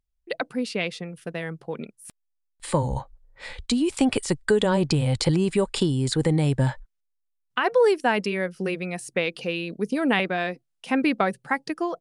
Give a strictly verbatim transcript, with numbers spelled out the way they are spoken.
appreciation for their importance. Four. Do you think it's a good idea to leave your keys with a neighbour? I believe the idea of leaving a spare key with your neighbour can be both practical